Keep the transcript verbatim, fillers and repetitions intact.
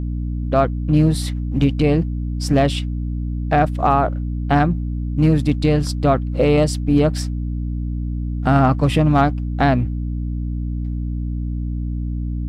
dot news detail slash frm news details dot aspx uh, question mark n.